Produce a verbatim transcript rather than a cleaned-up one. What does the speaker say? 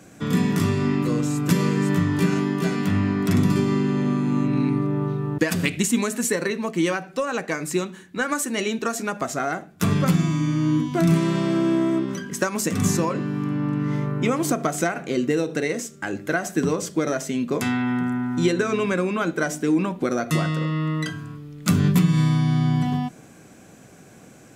Perfectísimo, este es el ritmo que lleva toda la canción. Nada más en el intro hace una pasada. Estamos en sol y vamos a pasar el dedo tres al traste dos, cuerda cinco, y el dedo número uno al traste uno, cuerda cuatro.